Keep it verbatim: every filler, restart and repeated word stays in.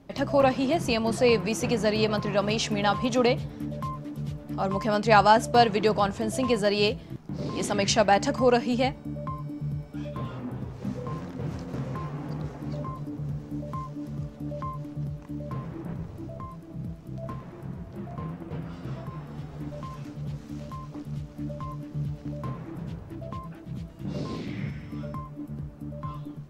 बैठक हो रही है। सीएमओ से वीसी के जरिए मंत्री रमेश मीणा भी जुड़े और मुख्यमंत्री आवास पर वीडियो कॉन्फ्रेंसिंग के जरिए ये समीक्षा बैठक हो रही है।